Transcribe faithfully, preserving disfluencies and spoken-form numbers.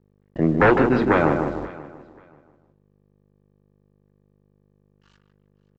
and bolted as well.